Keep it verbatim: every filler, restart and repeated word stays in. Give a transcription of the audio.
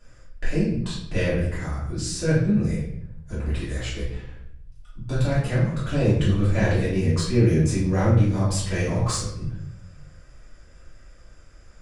"Paint dairy cows, certainly," admitted Eshley, "but I cannot claim to have had any experience in rounding up stray oxen."